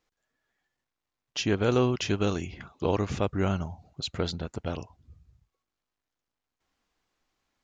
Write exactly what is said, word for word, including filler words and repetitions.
Chiavello Chiavelli, lord of Fabriano, was present at the battle.